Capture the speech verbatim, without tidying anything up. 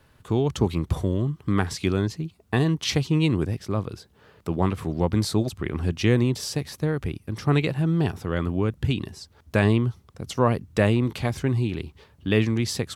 Core, talking porn, masculinity, and checking in with ex-lovers. The wonderful Robin Salisbury on her journey into sex therapy and trying to get her mouth around the word penis. Dame, that's right, Dame Catherine Healy, legendary sex